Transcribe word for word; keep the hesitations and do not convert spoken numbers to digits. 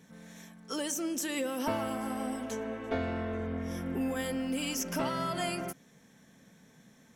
Listen to your heart when he's calling.